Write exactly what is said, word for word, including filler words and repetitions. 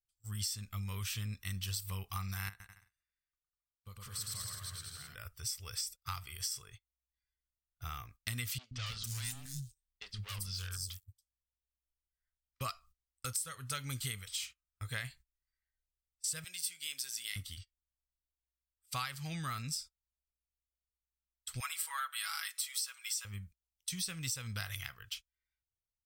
recent emotion and just vote on that. But Chris Carter is going to round out this list, obviously. Um, and if he does win, it's well deserved. But let's start with Doug Mientkiewicz, okay? seventy-two games as a Yankee. Five home runs. twenty-four R B I, two seventy-seven, two seventy-seven batting average.